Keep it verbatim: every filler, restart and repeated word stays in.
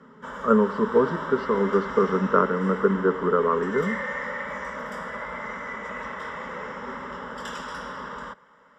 En el supòsit que sols es presentara una candidatura vàlida,